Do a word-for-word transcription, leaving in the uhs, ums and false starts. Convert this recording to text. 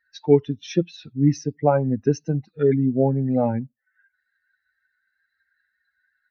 escorted ships resupplying a distant early warning line